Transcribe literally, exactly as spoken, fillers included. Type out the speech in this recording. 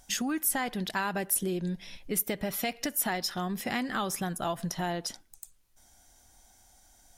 Schulzeit und Arbeitsleben ist der perfekte Zeitraum für einen Auslandsaufenthalt.